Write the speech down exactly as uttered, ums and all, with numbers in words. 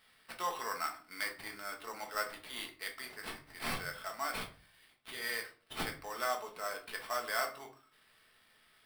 Ταυτόχρονα με την τρομοκρατική επίθεση της Χαμάς και σε πολλά από τα κεφάλαια του